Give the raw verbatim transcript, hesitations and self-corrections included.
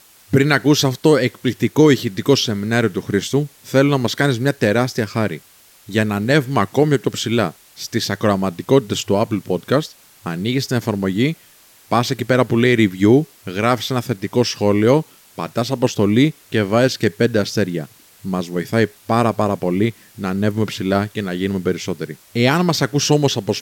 Πριν ακούσεις αυτό το εκπληκτικό ηχητικό σεμινάριο του Χρήστου, θέλω να μας κάνεις μια τεράστια χάρη. Για να ανέβουμε ακόμη πιο ψηλά στις ακροαματικότητες του Apple Podcast, ανοίγεις την εφαρμογή, πας εκεί πέρα που λέει review, γράφεις ένα θετικό σχόλιο, πατάς αποστολή και βάζεις και πέντε αστέρια. Μας βοηθάει πάρα πάρα πολύ να ανέβουμε ψηλά και να γίνουμε περισσότεροι. Εάν μας ακούς όμως από